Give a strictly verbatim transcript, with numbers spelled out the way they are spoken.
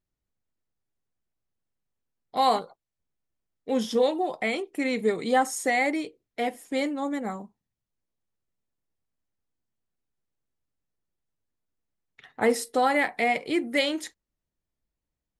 Ó, o jogo é incrível e a série é fenomenal. A história é idêntica.